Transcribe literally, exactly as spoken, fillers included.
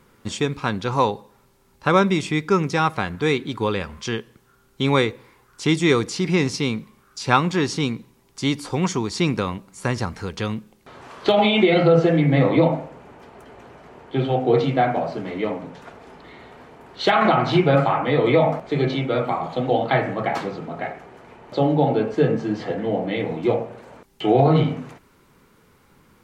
宣判之后，台湾必须更加反对一国两制，因为其具有欺骗性、强制性及从属性等三项特征。中医联合声明没有用，就是说国际担保是没用的。香港基本法没有用，这个基本法中共爱怎么改就怎么改。中共的政治承诺没有用，所以